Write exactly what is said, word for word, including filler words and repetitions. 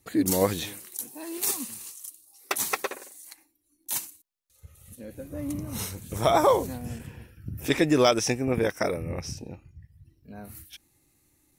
Que morde. Essa daí, ó. Uau! Fica de lado assim que não vê a cara não, assim, ó. Não.